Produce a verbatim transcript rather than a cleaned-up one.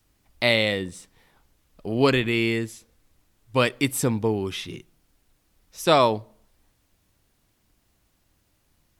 as what it is, but it's some bullshit. So